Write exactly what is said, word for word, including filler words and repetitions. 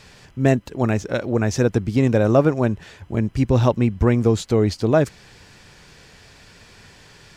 meant when I uh, when I said at the beginning that I love it when when people help me bring those stories to life.